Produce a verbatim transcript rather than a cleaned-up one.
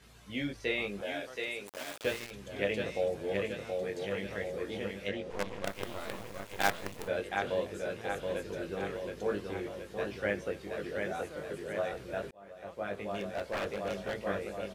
You saying that, you saying that, just getting the ball rolling, getting the ball with strength training, or even any form of exercise, actually develops, actually develops, develops resilience and fortitude that translates to every translates to every life. That's why, that's why I think, that's why I think strength training